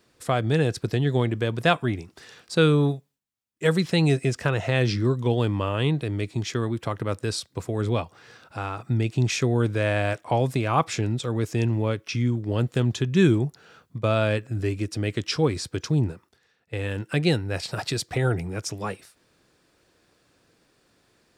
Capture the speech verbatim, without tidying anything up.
five minutes, but then you're going to bed without reading. So everything is, is kind of has your goal in mind, and making sure, we've talked about this before as well, uh, making sure that all of the options are within what you want them to do, but they get to make a choice between them. And again, that's not just parenting, that's life.